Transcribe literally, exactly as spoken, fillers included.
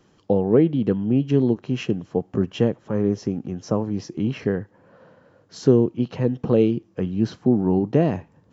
already the major location for project financing in Southeast Asia, so it can play a useful role there.